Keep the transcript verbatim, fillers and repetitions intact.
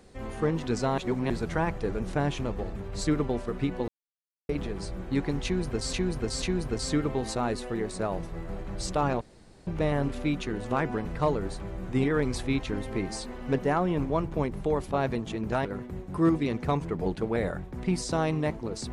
Fringe design is attractive and fashionable, suitable for people ages. You can choose the choose the choose the suitable size for yourself. Style. Band features vibrant colors. The earrings features piece, medallion one point four five inch in diameter, groovy and comfortable to wear, peace sign necklace.